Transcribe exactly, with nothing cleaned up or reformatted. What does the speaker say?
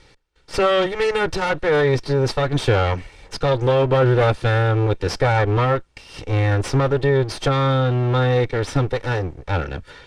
So, you may know Todd Barry used to do this fucking show. It's called Low Budget F M with this guy, Mark, and some other dudes, John, Mike, or something. I, I don't know.